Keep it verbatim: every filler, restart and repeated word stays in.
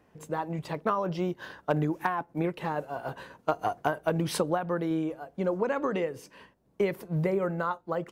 It's that new technology, a new app, Meerkat, a, a, a, a new celebrity, uh, you know, whatever it is, if they are not likely